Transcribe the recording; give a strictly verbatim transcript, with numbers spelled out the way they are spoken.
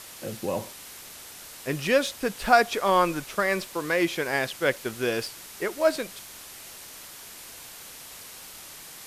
as well. And just to touch on the transformation aspect of this, it wasn't